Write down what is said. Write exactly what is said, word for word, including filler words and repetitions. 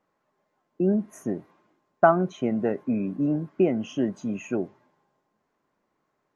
因此当前的语音辨识技术